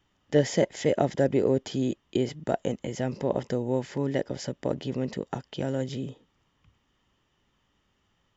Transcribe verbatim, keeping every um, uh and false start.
the sad fate of W O T is but an example of the woeful lack of support given to archaeology